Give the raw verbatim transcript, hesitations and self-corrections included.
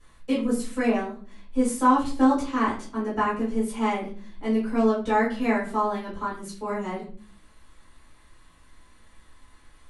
It was Frale, his soft felt hat on the back of his head and the curl of dark hair falling upon his forehead.